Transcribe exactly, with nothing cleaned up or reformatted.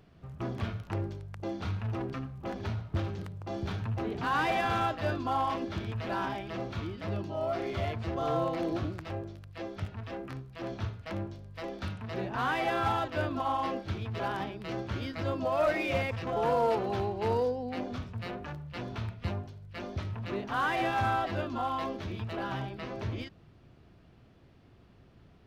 The higher the monkey climbs is the more he exposed. The higher the monkey climbs is the more he exposed. The higher the monkey climbs